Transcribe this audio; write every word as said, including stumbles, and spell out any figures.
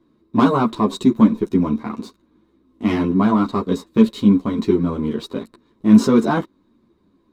My laptop's two point five one pounds, and my laptop is fifteen point two millimeters thick, and so it's actually